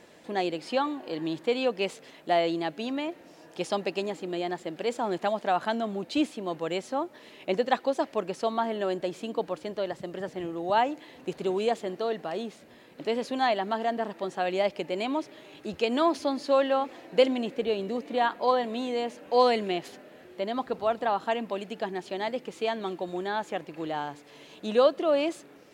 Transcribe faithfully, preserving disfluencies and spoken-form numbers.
Una dirección, el ministerio, que es la de INAPYME, que son pequeñas y medianas empresas, donde estamos trabajando muchísimo por eso, entre otras cosas porque son más del noventa y cinco por ciento de las empresas en Uruguay, distribuidas en todo el país. Entonces es una de las más grandes responsabilidades que tenemos y que no son solo del Ministerio de Industria o del MIDES o del M E F. Tenemos que poder trabajar en políticas nacionales que sean mancomunadas y articuladas. Y lo otro es